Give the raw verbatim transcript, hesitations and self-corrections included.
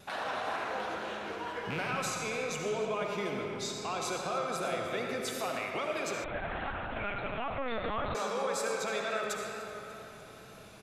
Mouse ears worn by humans. I suppose they think it's funny. Well, it isn't. I've always said it's only a matter of time.